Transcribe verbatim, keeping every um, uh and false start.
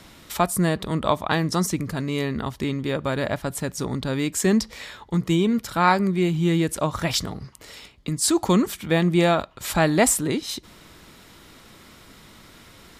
Faznet und auf allen sonstigen Kanälen, auf denen wir bei der F A Z so unterwegs sind. Und dem tragen wir hier jetzt auch Rechnung. In Zukunft werden wir verlässlich